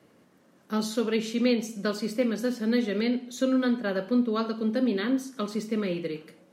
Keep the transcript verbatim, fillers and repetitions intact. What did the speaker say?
Els sobreeiximents dels sistemes de sanejament són una entrada puntual de contaminants al sistema hídric.